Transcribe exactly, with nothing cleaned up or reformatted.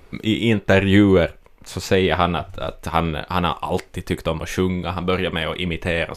I intervjuer så säger han att, att han, han har alltid tyckt om att sjunga. Han börjar med att imitera